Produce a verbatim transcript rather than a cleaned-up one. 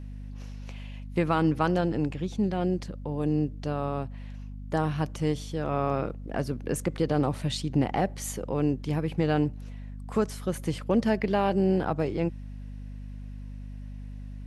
Wir waren wandern in Griechenland und äh, da hatte ich, äh, also es gibt ja dann auch verschiedene Apps und die habe ich mir dann kurzfristig runtergeladen, aber irgendwie